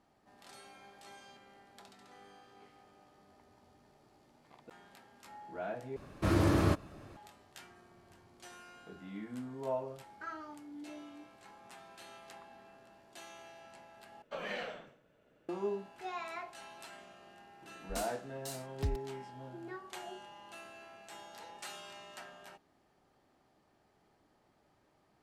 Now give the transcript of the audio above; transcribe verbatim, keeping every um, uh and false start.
Right here. With you, Ola. Um. Ooh. Dad. Right now is my. No.